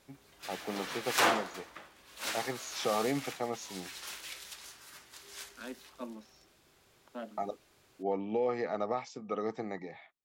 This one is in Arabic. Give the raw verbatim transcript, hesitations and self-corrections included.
هتكون نفسيتك عاملة ازاي؟ آخر شهرين في خمس سنين عايز تخلص فعلا. أنا والله أنا بحسب درجات النجاح.